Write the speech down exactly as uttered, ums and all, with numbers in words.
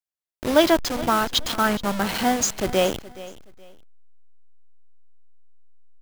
Little too much time on my hands today.